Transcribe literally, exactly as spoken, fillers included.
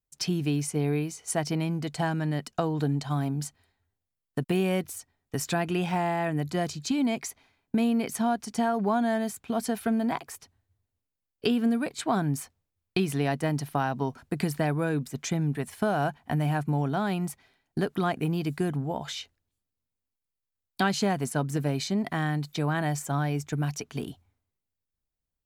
T V series set in indeterminate olden times. The beards, the straggly hair and the dirty tunics mean it's hard to tell one earnest plotter from the next. Even the rich ones, easily identifiable because their robes are trimmed with fur and they have more lines, look like they need a good wash. I share this observation, and Joanna sighs dramatically.